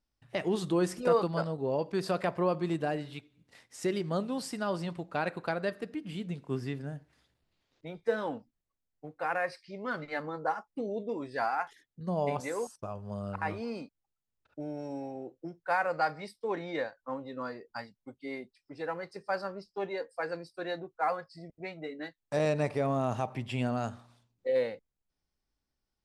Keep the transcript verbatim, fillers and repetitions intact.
É, os dois que E tá outra, tomando golpe, só que a probabilidade de. Se ele manda um sinalzinho pro cara, que o cara deve ter pedido, inclusive, né? então, o cara acho que, mano, ia mandar tudo já, entendeu? Nossa, mano. Aí o, o cara da vistoria, onde nós, a gente- porque tipo, geralmente você faz uma vistoria, faz a vistoria do carro antes de vender, né? É, né? Que é uma rapidinha lá. É,